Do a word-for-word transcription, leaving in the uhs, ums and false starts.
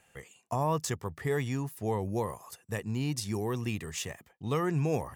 All to prepare you for a world that needs your leadership. Learn more